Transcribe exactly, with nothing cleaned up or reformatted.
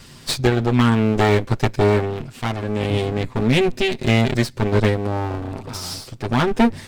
Se delle domande potete farle nei, nei commenti e risponderemo a tutte quante.